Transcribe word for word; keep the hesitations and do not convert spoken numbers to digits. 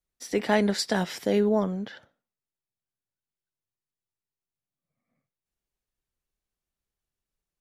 It's the kind of stuff they want.